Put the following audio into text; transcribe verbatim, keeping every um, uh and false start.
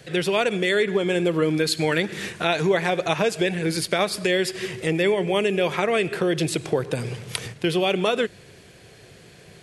There's a lot of married women in the room this morning uh, who are, have a husband who's a spouse of theirs, and they want to know, how do I encourage and support them? There's a lot of mothers